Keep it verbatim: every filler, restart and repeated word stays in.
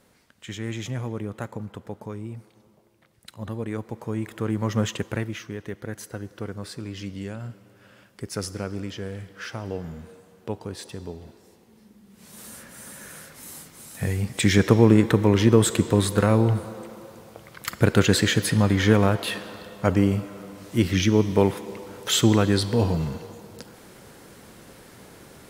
Čiže Ježiš nehovorí o takomto pokoji, on hovorí o pokoji, ktorý možno ešte prevyšuje tie predstavy, ktoré nosili Židia, keď sa zdravili, že šalom, pokoj s tebou. Hej. Čiže to, boli, to bol židovský pozdrav, pretože si všetci mali želať, aby ich život bol v súlade s Bohom.